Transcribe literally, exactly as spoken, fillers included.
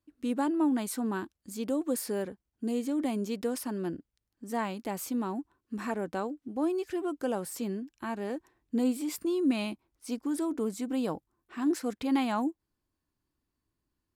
बिबान मावनाय समा जिद' बोसोर नैजौ दाइनजिद' सानमोन, जाय दासिमाव भारतआव बयनिख्रुइबो गोलावसिन आरो नैजिस्नि मे जिगुजौ द'जिब्रैआव हां सरथेनायाव